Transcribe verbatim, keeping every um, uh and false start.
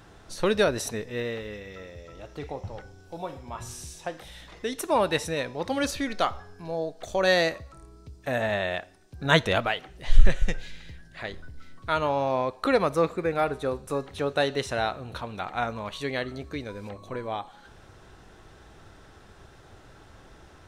それではですね、えー、やっていこうと思います。はい、でいつものですね、ボトムレスフィルター、もうこれ、えー、ないとやばい。はい、あのー、クレマ増幅弁がある状態でしたら、うん、買うんだ。あの非常にやりにくいので、もうこれは